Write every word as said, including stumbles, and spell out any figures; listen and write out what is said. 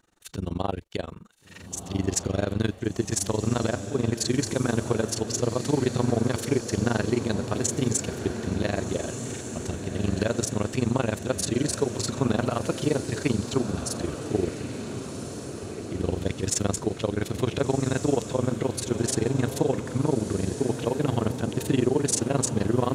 luften och marken. Strider ska även utbrutit i staden Aleppo. Enligt syriska människorättsobservatoriet har många flytt till närliggande palestinska flyktingläger. Attackerna inleddes några timmar efter att syriska oppositionella attackerat regimtrogna styrkor. Idag väcker svensk åklagare för första gången ett åtal med brottsrubriceringen folkmord, och enligt åklagarna har en femtiofyraårig svensk med Rwanda